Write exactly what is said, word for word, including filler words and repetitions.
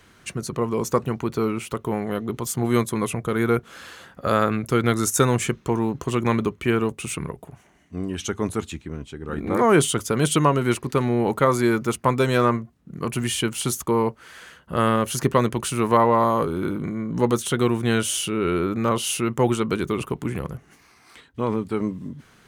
Co prawda ostatnią płytę, już taką jakby podsumowującą naszą karierę, to jednak ze sceną się pożegnamy dopiero w przyszłym roku. Jeszcze koncerciki będziecie grali, tak? No jeszcze chcemy. Jeszcze mamy, wiesz, ku temu okazję. Też pandemia nam oczywiście wszystko, e, wszystkie plany pokrzyżowała, e, wobec czego również e, nasz pogrzeb będzie troszkę opóźniony. No ten